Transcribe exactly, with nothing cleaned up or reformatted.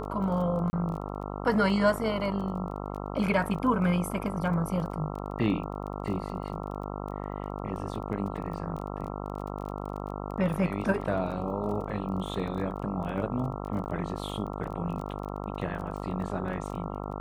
como, pues no he ido a hacer el, el Grafitour, me diste que se llama, ¿cierto? Sí, sí, sí, sí. Ese es súper interesante. He Perfecto. visitado el Museo de Arte Moderno, que me parece súper bonito y que además tiene sala de cine.